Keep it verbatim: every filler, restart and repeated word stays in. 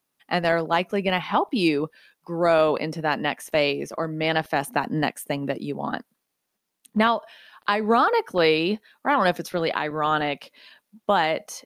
and they're likely going to help you grow into that next phase or manifest that next thing that you want. Now, ironically, or I don't know if it's really ironic, but